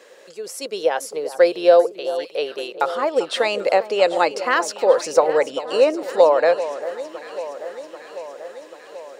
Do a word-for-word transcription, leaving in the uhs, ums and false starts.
U C B S News Radio eight eighty. A highly trained F D N Y task force is already in Florida